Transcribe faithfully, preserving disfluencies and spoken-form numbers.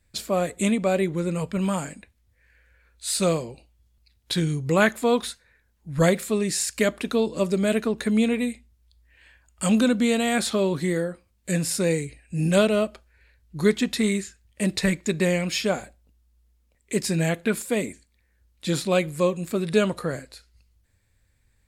satisfy anybody with an open mind. So, to black folks rightfully skeptical of the medical community, I'm going to be an asshole here and say, nut up, grit your teeth, and take the damn shot. It's an act of faith, just like voting for the Democrats.